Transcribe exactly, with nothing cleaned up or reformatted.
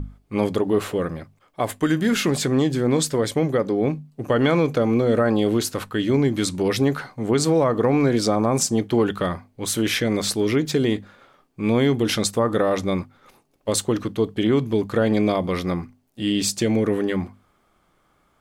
но в другой форме. А в полюбившемся мне девяносто восьмом году упомянутая мной ранее выставка «Юный безбожник» вызвала огромный резонанс не только у священнослужителей, но и у большинства граждан, поскольку тот период был крайне набожным и с тем уровнем